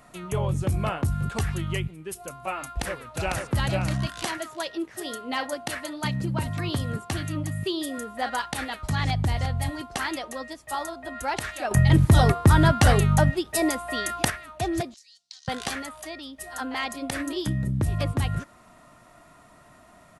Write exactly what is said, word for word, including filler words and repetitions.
Yours and mine, co-creating this divine paradise. Started with the canvas white and clean. Now we're giving life to our dreams, painting the scenes of our inner planet better than we planned it. We'll just follow the brushstroke and float on a boat of the inner sea. Imagery of an inner city imagined in me. It's my